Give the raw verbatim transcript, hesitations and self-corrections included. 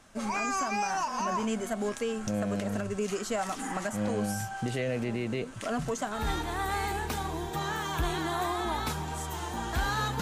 Ano sama, madinidi sa buti. Sa buti kasi nagdididi siya, magastos. Hindi siya yung nagdididi. Alam po siya ano.